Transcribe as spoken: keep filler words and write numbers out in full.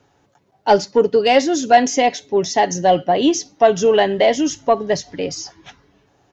Els portuguesos van ser expulsats del país pels holandesos poc després.